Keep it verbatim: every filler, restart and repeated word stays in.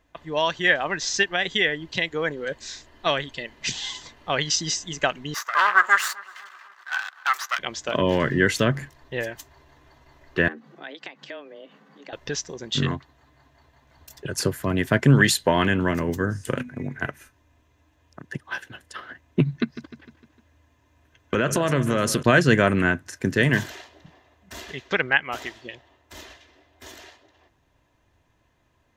You all here. I'm gonna sit right here. You can't go anywhere. Oh, he can't. Oh, he's he's, he's got me stuck. Uh, I'm stuck. I'm stuck. Oh, you're stuck? Yeah. Damn. Oh, you can't kill me. You got pistols and shit. No. That's so funny. If I can respawn and run over, but I won't have. I don't think I'll have enough time. But that's oh, a lot of uh, supplies I got in that container. You put a map mark if you can.